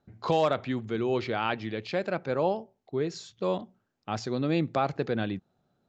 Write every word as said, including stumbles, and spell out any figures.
ancora più veloce, agile, eccetera, però questo ha secondo me in parte penalizzato.